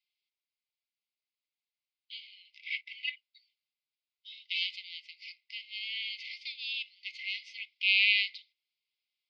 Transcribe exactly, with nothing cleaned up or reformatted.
네, 맞아요. 가끔은 자신이 뭔가 자연스럽게 좀